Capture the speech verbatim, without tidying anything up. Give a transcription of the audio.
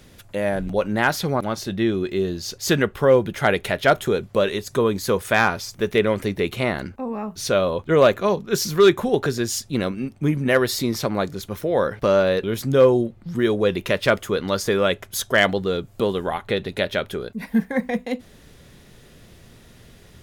And what NASA wants to do is send a probe to try to catch up to it, but it's going so fast that they don't think they can. Oh, wow. So they're like, oh, this is really cool because it's, you know, we've never seen something like this before, but there's no real way to catch up to it unless they, like, scramble to build a rocket to catch up to it. Right.